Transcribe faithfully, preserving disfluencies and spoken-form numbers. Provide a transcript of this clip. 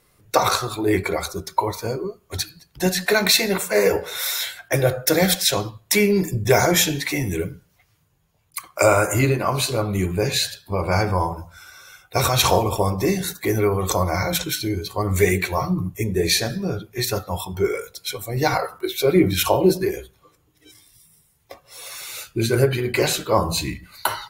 tachtig leerkrachten tekort hebben. Dat is krankzinnig veel. En dat treft zo'n tienduizend kinderen. Uh, hier in Amsterdam Nieuw-West, waar wij wonen. Daar gaan scholen gewoon dicht. Kinderen worden gewoon naar huis gestuurd. Gewoon een week lang. In december is dat nog gebeurd. Zo van, ja, sorry, de school is dicht. Dus dan heb je de kerstvakantie.